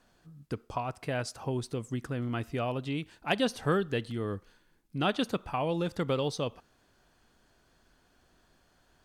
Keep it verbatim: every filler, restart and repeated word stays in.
the podcast host of Reclaiming My Theology. I just heard that you're not just a power lifter, but also a